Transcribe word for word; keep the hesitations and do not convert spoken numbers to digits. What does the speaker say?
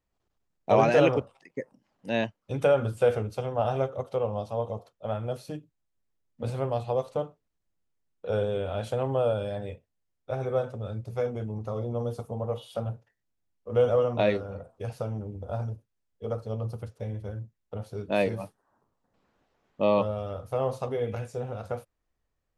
طب او على انت الاقل كنت ك... آه. انت لما بتسافر بتسافر مع اهلك اكتر ولا مع اصحابك اكتر؟ انا عن نفسي بسافر مع اصحابي اكتر. آه عشان هم يعني اهل بقى، انت انت فاهم، بيبقوا متعودين ان هم يسافروا مره في السنه. قليل اول ايوه، لما يحصل ان اهل يقول لك يلا نسافر تاني، فاهم، في نفس ايوه، الصيف. ف... اه، فانا واصحابي بحس ان احنا اخف